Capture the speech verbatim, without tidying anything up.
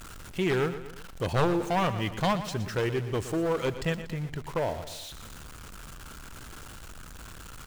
Here, the whole army concentrated before attempting to cross.